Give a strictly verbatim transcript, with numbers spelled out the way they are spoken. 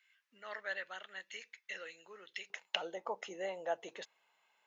Nor bere barnetik edo ingurutik taldeko kideengatik ezagutzen da.